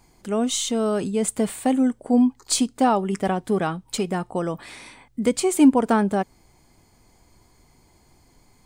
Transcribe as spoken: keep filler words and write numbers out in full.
Tloș este felul cum citeau literatura cei de acolo. De ce este importantă?